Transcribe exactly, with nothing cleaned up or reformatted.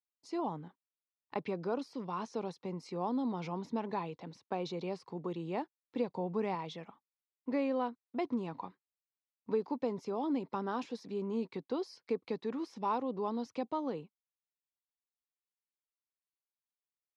Sioną. Apie garsų vasaros pensioną mažoms mergaitėms Paežerės Kauburyje prie Kauburio ežero. Gaila, bet nieko. Vaikų pensionai panašus vieni į kitus kaip keturių svarų duonos kepalai.